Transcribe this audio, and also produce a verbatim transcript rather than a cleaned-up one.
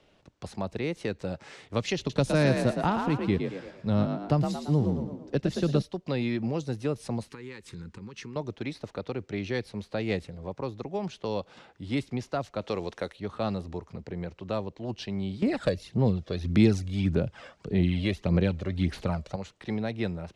посмотреть это. Вообще, что, что касается, касается Африки, Африки э, там, там ну, это, это все доступно и можно сделать самостоятельно. Там очень много туристов, которые приезжают самостоятельно. Вопрос в другом, что есть места, в которые, вот как Йоханнесбург, например, туда вот лучше не ехать, ну, то есть без гида. И есть там ряд других стран, потому что криминогенный